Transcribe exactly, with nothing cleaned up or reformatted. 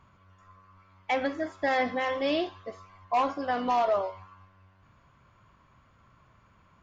Evans' sister Melanie is also a model.